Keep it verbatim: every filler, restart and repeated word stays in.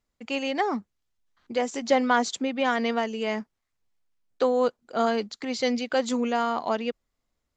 के लिए ना, जैसे जन्माष्टमी भी आने वाली है, तो अ, कृष्ण जी का झूला और ये